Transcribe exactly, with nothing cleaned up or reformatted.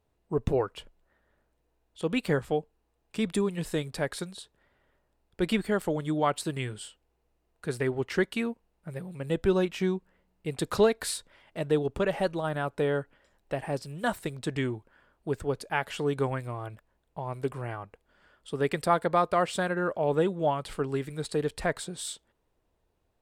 report. So be careful. Keep doing your thing, Texans. But keep careful when you watch the news, because they will trick you and they will manipulate you into clicks, and they will put a headline out there that has nothing to do with what's actually going on on the ground. So they can talk about our senator all they want for leaving the state of Texas,